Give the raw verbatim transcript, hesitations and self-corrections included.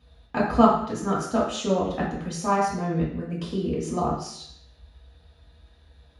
A clock does not stop short at the precise moment when the key is lost.